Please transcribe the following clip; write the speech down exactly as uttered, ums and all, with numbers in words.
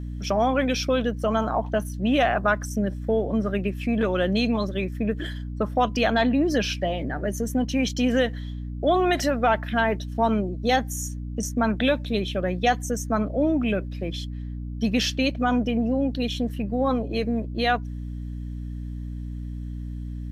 Genre geschuldet, sondern auch, dass wir Erwachsene vor unsere Gefühle oder neben unsere Gefühle sofort die Analyse stellen. Aber es ist natürlich diese Unmittelbarkeit von jetzt ist man glücklich oder jetzt ist man unglücklich. Die gesteht man den jugendlichen Figuren eben eher